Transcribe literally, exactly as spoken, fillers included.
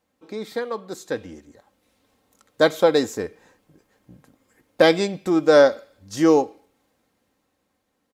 Location of the study area. That is what I say, tagging to the geo